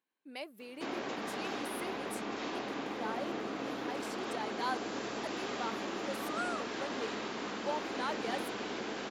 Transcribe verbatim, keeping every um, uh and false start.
ਮੈਂ ਵਿਹੜੇ ਦੇ ਪਿਛਲੇ ਹਿੱਸੇ ਵਿੱਚ ਇੱਕ ਕਿਰਾਏ ਦੀ ਰਿਹਾਇਸ਼ੀ ਜਾਇਦਾਦ ਅਤੇ ਬਾਹਰੀ ਰਸੋਈ ਲੱਭਣ ਲਈ ਬੌਖਲਾ ਗਿਆ ਸੀ।